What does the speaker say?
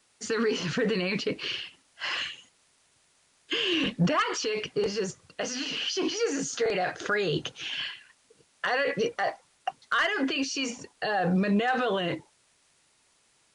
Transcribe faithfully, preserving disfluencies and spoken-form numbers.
It's the reason for the name change. That chick is just, she's just a straight up freak. I don't, I, I don't think she's uh, malevolent